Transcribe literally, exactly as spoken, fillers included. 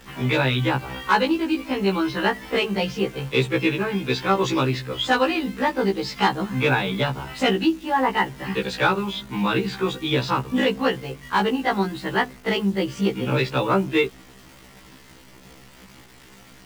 Graillada. Avenida Virgen de Montserrat, treinta y siete. Especialidad en pescados y mariscos. Saboree el plato de pescado. Graillada. Servicio a la carta. De pescados, mariscos y asado. Recuerde, Avenida Montserrat, treinta y siete. Restaurante